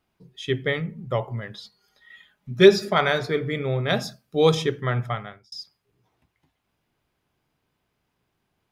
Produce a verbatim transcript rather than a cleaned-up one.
shipment documents. This finance will be known as post shipment finance.